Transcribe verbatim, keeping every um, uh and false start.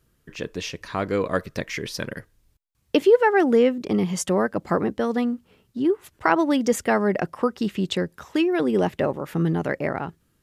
at the Chicago Architecture Center. If you've ever lived in a historic apartment building, you've probably discovered a quirky feature clearly left over from another era.